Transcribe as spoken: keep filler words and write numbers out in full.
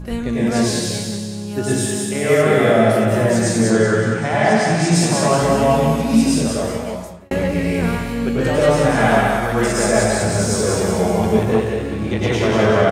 this, this area in Tennessee where it has decent sidewalk, decent sidewalk, but it doesn't have great access necessarily along with it. You can get your way around.